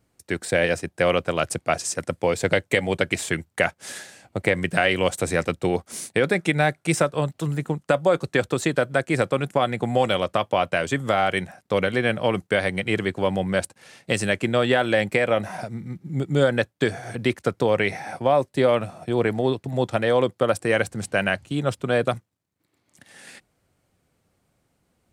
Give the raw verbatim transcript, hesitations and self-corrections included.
ja sitten odotella, että se pääsisi sieltä pois ja kaikkea muutakin synkkää. Oikein mitään iloista sieltä tuu. Ja jotenkin nämä kisat on, niin kuin, tämä boikotti johtuu siitä, että nämä kisat on nyt vaan niin kuin monella tapaa täysin väärin. Todellinen olympiahengen irvikuva mun mielestä. Ensinnäkin ne on jälleen kerran myönnetty diktatorivaltioon. Juuri muut, muuthan ei olympialaisten järjestämistä enää kiinnostuneita.